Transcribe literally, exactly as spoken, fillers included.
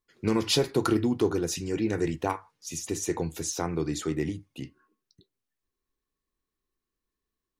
Non ho certo creduto che la signorina Verità si stesse confessando dei suoi delitti.